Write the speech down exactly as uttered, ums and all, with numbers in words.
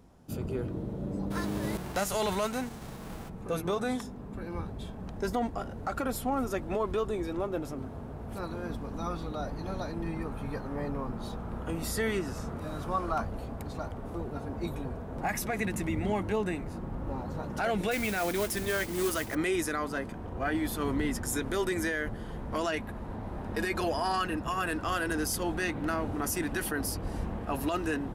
Here. That's all of London? Those buildings? Pretty much. There's no. I could have sworn there's like more buildings in London or something. No, there is, but those are like, you know, like in New York, you get the main ones. Are you serious? Yeah, there's one like, it's like built like an igloo. I expected it to be more buildings. No, it's like I don't blame you now. When you went to New York and he was like amazed, and I was like, why are you so amazed? Because the buildings there are like, they go on and on and on, and they're so big. Now when I see the difference of London